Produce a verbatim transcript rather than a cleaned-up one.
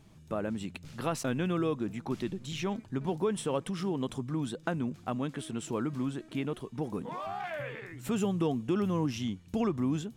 pas la musique. Grâce à un œnologue du côté de Dijon, le Bourgogne sera toujours notre blues à nous, à moins que ce ne soit le blues qui est notre Bourgogne. Faisons donc de l'œnologie pour le blues,